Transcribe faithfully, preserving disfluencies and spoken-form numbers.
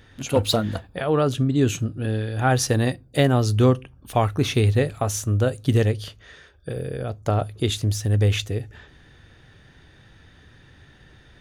Top sende. Ya Uraz'cığım biliyorsun her sene en az dört farklı şehre aslında giderek, hatta geçtiğimiz sene beşti.